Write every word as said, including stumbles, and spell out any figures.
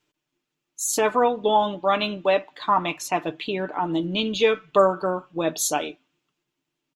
Several long-running web comics have appeared on the Ninja Burger website.